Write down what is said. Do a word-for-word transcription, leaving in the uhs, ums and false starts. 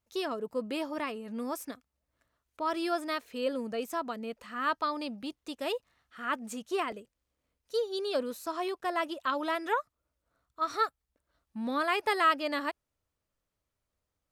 केहरूको बेहोरा हेर्नुहोस् न। परियोजना फेल हुँदैछ भन्ने थाहा पाउने बित्तिकै हात झिकिहाले। के यिनीहरू सहयोगका लागि आउलान् र? अहँ, मलाई त लागेन है।